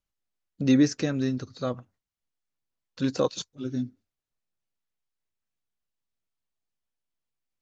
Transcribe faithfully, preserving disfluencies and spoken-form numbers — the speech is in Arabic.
دي بيس كام دي انت كنت بتلعبها؟ قلت لي تسعتاشر ولا كام؟